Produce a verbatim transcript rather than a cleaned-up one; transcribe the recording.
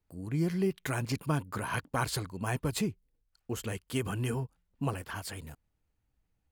कुरियरले ट्रान्जिटमा ग्राहक पार्सल गुमाएपछि उसलाई के भन्ने हो मलाई थाहा छैन।